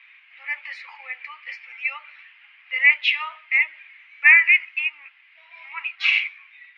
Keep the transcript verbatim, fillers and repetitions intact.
Durante su juventud estudió Derecho en Berlín y Múnich.